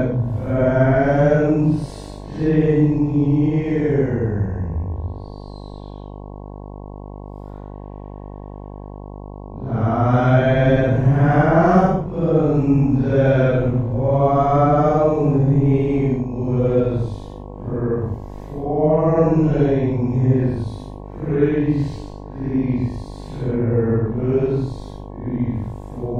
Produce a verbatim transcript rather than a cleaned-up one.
advanced in years. It happened that while he was performing his priestly service before